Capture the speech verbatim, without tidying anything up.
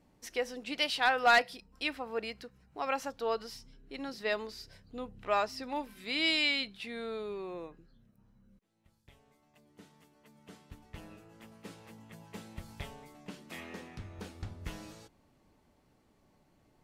esqueçam de deixar o like e o favorito. Um abraço a todos e nos vemos no próximo vídeo.